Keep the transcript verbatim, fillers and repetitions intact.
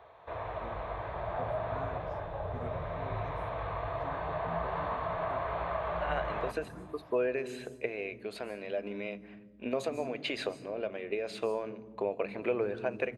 Ah, entonces estos poderes eh, que usan en el anime no son como hechizos, ¿no? La mayoría son como por ejemplo lo de Hunter